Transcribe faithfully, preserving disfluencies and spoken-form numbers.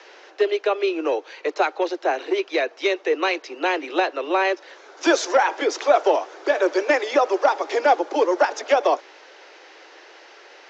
de mi camino. Esta cosa está rica y ardiente. nineteen ninety Latin Alliance. This rap is clever, better than any other rapper can ever put a rap together.